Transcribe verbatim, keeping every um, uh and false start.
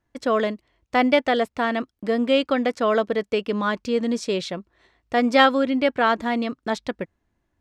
ചോളൻ തന്റെ തലസ്ഥാനം ഗംഗൈകൊണ്ട ചോളപുരത്തേക്ക് മാറ്റിയതിനുശേഷം തഞ്ചാവൂരിന്റെ പ്രാധാന്യം നഷ്ടപ്പെട്ടു.